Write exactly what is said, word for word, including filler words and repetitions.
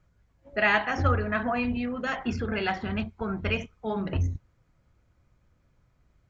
Trata sobre una joven viuda y sus relaciones con tres hombres.